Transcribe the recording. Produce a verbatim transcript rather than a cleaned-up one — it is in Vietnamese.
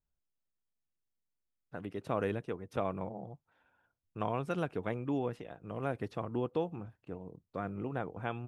Tại vì cái trò đấy là kiểu cái trò nó nó rất là kiểu ganh đua ấy chị ạ, nó là cái trò đua tốt mà kiểu toàn lúc nào cũng ham